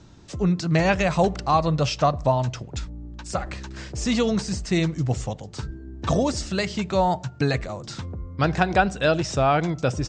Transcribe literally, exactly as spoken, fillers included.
und mehrere Hauptadern der Stadt waren tot. Zack. Sicherungssystem überfordert. Großflächiger Blackout. Man kann ganz ehrlich sagen, das ist